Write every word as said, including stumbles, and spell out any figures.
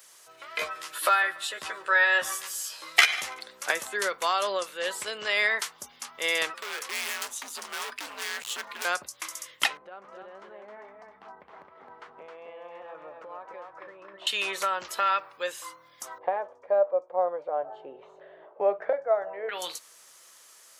five chicken breasts. I threw a bottle of this in there and put eight ounces of milk in there, shook it up, and dumped it in there. And I have a block of cream cheese on top with half a cup of Parmesan cheese. We'll cook our noodles.